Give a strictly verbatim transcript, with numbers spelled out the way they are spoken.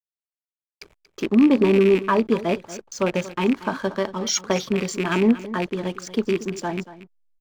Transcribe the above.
Die Umbenennung in Albirex soll das einfachere Aussprechen des Namens Albirex gewesen sein.